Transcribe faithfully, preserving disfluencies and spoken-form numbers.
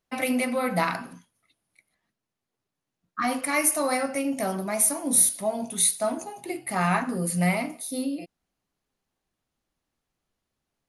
aprender bordado. Aí cá estou eu tentando, mas são uns pontos tão complicados, né, que